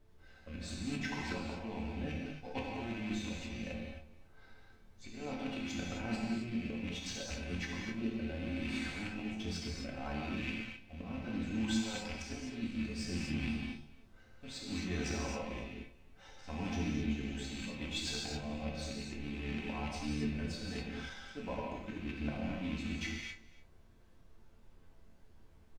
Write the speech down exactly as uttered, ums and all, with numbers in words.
Slníčko zapadlo hned po odpolední zločině. Cílela totiž na prázdniny domičce a dečkovi na jejich chvilku v českých reálích a má tam zůstat celých deset dní. To si už je zábavy. Samozřejmě, že musí babičce pomáhat s některými domácími pracemi, třeba pokrýt na výzvičky.